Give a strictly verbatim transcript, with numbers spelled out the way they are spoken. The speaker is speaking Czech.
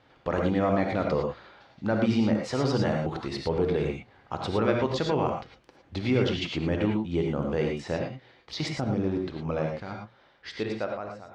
Poradíme vám jak na to. Nabízíme celozrnné buchty z povidly. A co budeme potřebovat? Dvě lžičky medu, jedno vejce, tři sta mililitrů mléka, čtyři sta padesát